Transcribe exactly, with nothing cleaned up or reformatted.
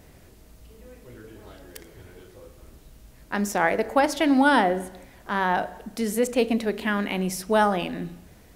When you're dehydrated, and it is other times. I'm sorry. The question was, uh, does this take into account any swelling